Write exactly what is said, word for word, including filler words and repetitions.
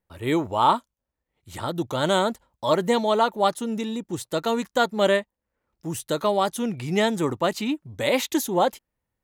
अरे व्वा! ह्या दुकानांत अर्द्या मोलाक वाचून दिल्लीं पुस्तकां विकतात मरे. पुस्तकां वाचून गिन्यान जोडपाची बॅश्ट सुवात ही.